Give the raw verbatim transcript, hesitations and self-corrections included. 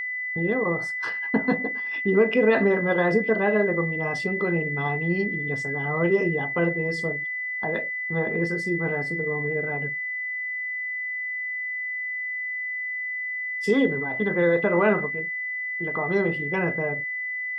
Mirá vos. Igual que rea- me, me resulta rara la combinación con el maní y la zanahoria, y aparte de eso, a ver, me- eso sí me resulta como medio raro. Sí, me imagino que debe estar bueno porque la comida mexicana está